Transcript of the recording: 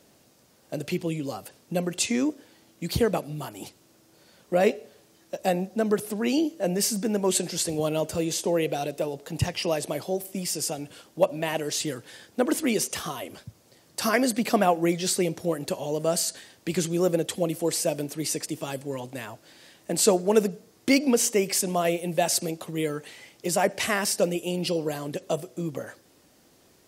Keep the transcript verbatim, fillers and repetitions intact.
and the people you love. Number two, you care about money, right? And number three, and this has been the most interesting one, and I'll tell you a story about it that will contextualize my whole thesis on what matters here. Number three is time. Time has become outrageously important to all of us because we live in a twenty-four seven, three sixty-five world now. And so one of the big mistakes in my investment career is I passed on the angel round of Uber.